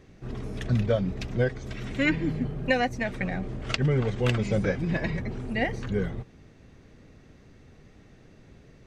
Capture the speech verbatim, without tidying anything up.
I'm done. Next. No, that's enough for now. Give me what's one of the Sunday. This? Yeah.